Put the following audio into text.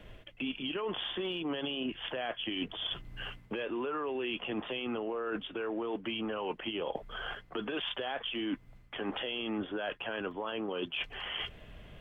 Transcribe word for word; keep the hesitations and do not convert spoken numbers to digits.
you don't see many statutes that literally contain the words, there will be no appeal. But this statute contains that kind of language.